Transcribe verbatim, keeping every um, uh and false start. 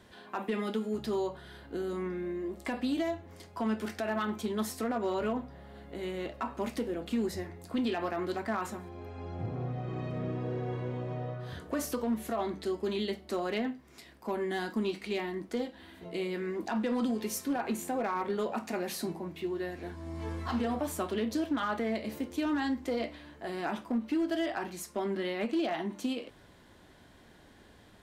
Abbiamo dovuto um, capire come portare avanti il nostro lavoro eh, a porte però chiuse, quindi lavorando da casa. Questo confronto con il lettore, con, con il cliente, ehm, abbiamo dovuto istura- instaurarlo attraverso un computer. Abbiamo passato le giornate effettivamente eh, al computer a rispondere ai clienti.